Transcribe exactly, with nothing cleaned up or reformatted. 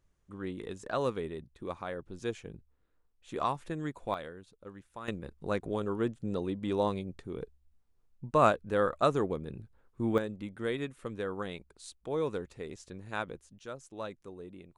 degree is elevated to a higher position, she often requires a refinement like one originally belonging to it. But there are other women who, when degraded from their rank, spoil their taste and habits just like the lady in